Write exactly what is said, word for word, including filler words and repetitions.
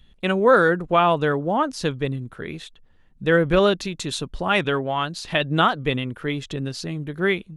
In a word, while their wants have been increased, their ability to supply their wants had not been increased in the same degree.